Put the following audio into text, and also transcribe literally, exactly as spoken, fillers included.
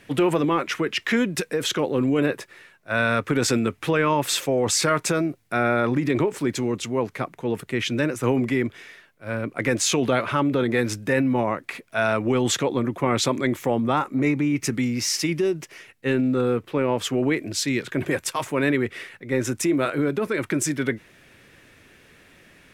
Moldova, the match which could, if Scotland win it, uh, put us in the playoffs for certain, uh, leading hopefully towards World Cup qualification. Then it's the home game um, against sold-out Hampden against Denmark. Uh, will Scotland require something from that maybe to be seeded in the playoffs? We'll wait and see. It's going to be a tough one anyway against a team who I don't think have conceded a